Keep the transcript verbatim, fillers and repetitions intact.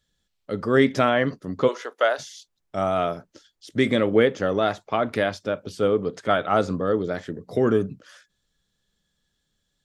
a great time from Kosher Fest. Uh, speaking of which, our last podcast episode with Scott Eisenberg was actually recorded